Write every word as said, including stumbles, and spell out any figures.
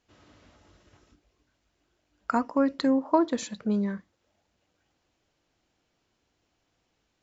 Какой ты уходишь от меня?